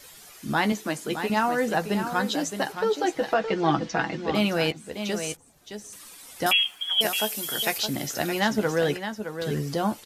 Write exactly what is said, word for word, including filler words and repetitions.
Minus my sleeping Minus hours, my sleeping I've been hours, conscious. I've been that conscious. feels like a fucking long time. But anyways, but anyways, just, just don't be a fucking perfectionist. I mean, that's what it really, I mean, that's what it really is. Don't